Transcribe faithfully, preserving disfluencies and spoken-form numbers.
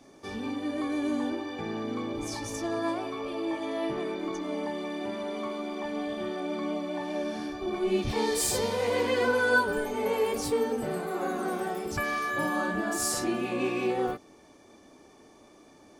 We can sail away tonight on a sea of